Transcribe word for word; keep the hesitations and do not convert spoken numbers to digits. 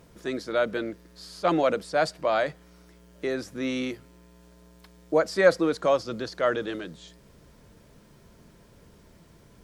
things that I've been somewhat obsessed by is the what C S Lewis calls the discarded image.